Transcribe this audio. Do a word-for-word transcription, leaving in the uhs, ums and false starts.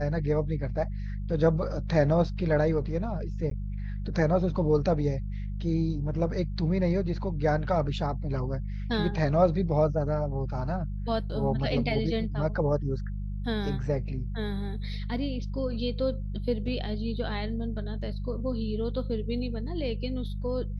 है ना, give up नहीं करता है। तो जब थेनोस की लड़ाई होती है ना इससे, तो थेनोस उसको बोलता भी है कि मतलब एक तुम ही नहीं हो जिसको ज्ञान का अभिशाप मिला हुआ है, क्योंकि हाँ, थेनोस भी बहुत ज्यादा वो था ना, बहुत वो मतलब मतलब वो भी अपने इंटेलिजेंट था दिमाग वो। का बहुत यूज। हाँ एग्जैक्टली exactly. हाँ हाँ। अरे इसको ये तो फिर भी, आज ये जो आयरन मैन बना था, इसको वो हीरो तो फिर भी नहीं बना, लेकिन उसको